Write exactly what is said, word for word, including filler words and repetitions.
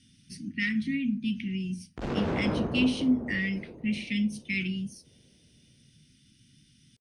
Graduate degrees in Education and Christian Studies.